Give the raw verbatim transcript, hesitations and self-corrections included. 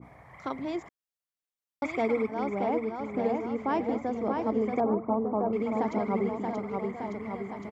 Complete schedule with beware, courtesy five pieces will complete the reform for meeting such a hobby, such a hobby, such a hobby, such a